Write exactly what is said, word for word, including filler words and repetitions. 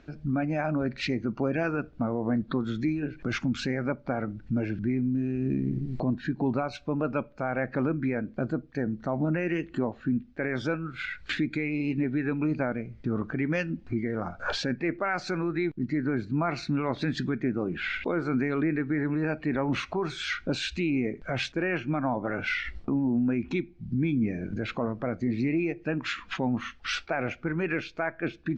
De manhã à noite cheio de poeirada, tomava banho todos os dias, depois comecei a adaptar-me, mas vi-me com dificuldades para me adaptar àquele ambiente. Adaptei-me de tal maneira que ao fim de três anos fiquei na vida militar. Tive o requerimento, fiquei lá. Assentei praça no dia vinte e dois de março de mil novecentos e cinquenta e dois. Depois andei ali na vida militar a tirar uns cursos, assistia às três manobras. Uma equipe minha da Escola Prática de Engenharia, tanques, fomos estar as primeiras estacas de